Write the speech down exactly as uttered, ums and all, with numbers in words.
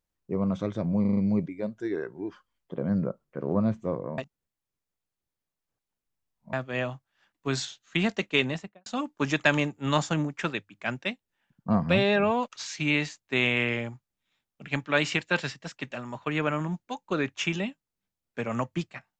Lleva una salsa muy, muy picante que, uff, tremenda. Pero buena está, vamos. Ya veo. Pues fíjate que en ese caso, pues yo también no soy mucho de picante, Ajá. pero sí, este, por ejemplo, hay ciertas recetas que a lo mejor llevaron un poco de chile, pero no pican.